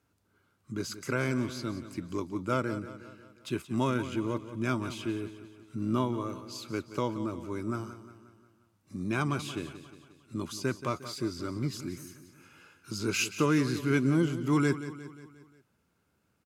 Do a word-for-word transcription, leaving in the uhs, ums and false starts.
Безкрайно съм ти благодарен, че в моя живот нямаше нова световна война. Нямаше, но все пак се замислих, защо изведнъж долет...